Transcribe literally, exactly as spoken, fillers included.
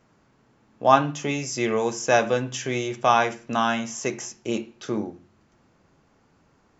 one three zero seven three five nine six eight two